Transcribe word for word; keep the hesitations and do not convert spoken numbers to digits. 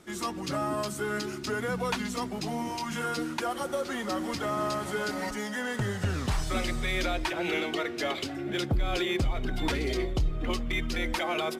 Ils sont pour danser, fais des positions pour bouger. Y'a qu'à topina pour danser, ting-ting-ting-ting. रंग तेरा चानन वर्गा दिल काली रात कुड़े छोटी ते काला